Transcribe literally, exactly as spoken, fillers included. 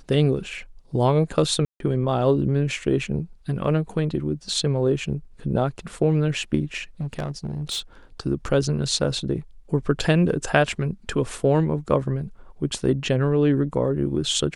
The English, long accustomed to a mild administration and unacquainted with dissimulation, could not conform their speech and countenance to the present necessity, or pretend attachment to a form of government which they generally regarded with such